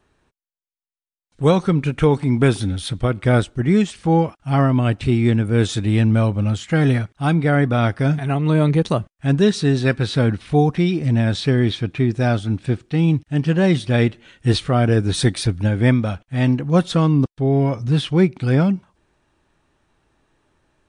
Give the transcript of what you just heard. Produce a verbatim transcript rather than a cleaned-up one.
Welcome to Talking Business, a podcast produced for R M I T University in Melbourne, Australia. I'm Gary Barker. And I'm Leon Gittler. And this is episode forty in our series for two thousand fifteen. And today's date is Friday the sixth of November. And what's on for this week, Leon?